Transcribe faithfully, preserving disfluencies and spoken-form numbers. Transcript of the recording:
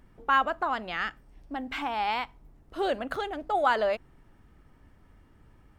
ปาว่าตอนเนี้ยมันแพ้ผื่นมันขึ้นทั้งตัวเลย